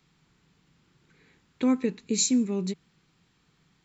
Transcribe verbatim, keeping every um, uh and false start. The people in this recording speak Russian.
топит и символ день